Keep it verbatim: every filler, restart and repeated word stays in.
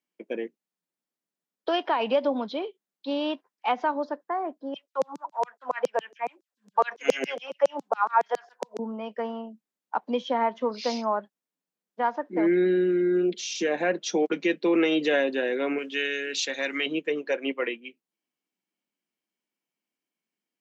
करे? तो एक आइडिया दो मुझे कि ऐसा हो सकता है कि तुम और तुम्हारी गर्लफ्रेंड बर्थडे हुँ, के लिए कहीं बाहर जा सको घूमने कहीं, अपने शहर छोड़ के कहीं और, जा सकते हो? उम्म, शहर छोड़ के तो नहीं जाया जाएगा, मुझे शहर में ही कहीं करनी पड़ेगी।